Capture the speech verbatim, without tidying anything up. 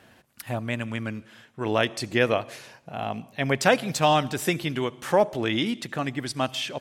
how men and women relate together. Um, and we're taking time to think into it properly, to kind of give as much